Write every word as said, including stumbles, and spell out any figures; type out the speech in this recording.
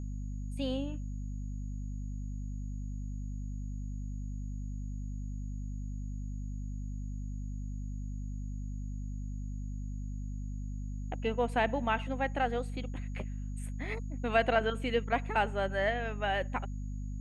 Sim. É porque eu saiba, o macho não vai trazer os filhos pra casa. Não vai trazer os filhos pra casa, né? Vai- tá